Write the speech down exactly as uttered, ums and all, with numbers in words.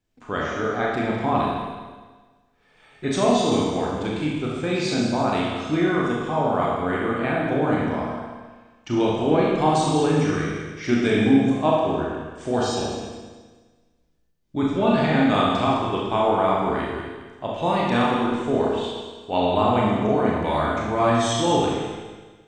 pressure acting upon it. It's also important to keep the face and body clear of the power operator and boring bar to avoid possible injury should they move upward forcefully. With one hand on top of the power operator, apply downward force while allowing the boring bar to rise slowly.